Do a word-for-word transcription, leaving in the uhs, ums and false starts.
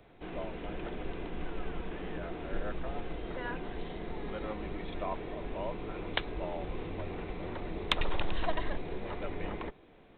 Stop above and fall.